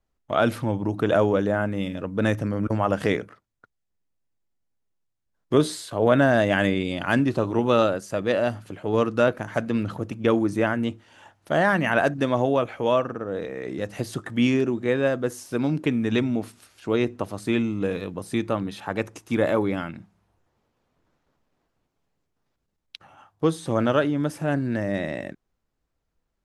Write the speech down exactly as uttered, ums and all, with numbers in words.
وألف مبروك الأول، يعني ربنا يتمم لهم على خير. بص، هو أنا يعني عندي تجربة سابقة في الحوار ده. كان حد من إخواتي اتجوز يعني. فيعني على قد ما هو الحوار آه، يتحسه كبير وكده، بس ممكن نلمه في شوية تفاصيل آه، بسيطة، مش حاجات كتيرة قوي يعني. بص، هو أنا رأيي مثلا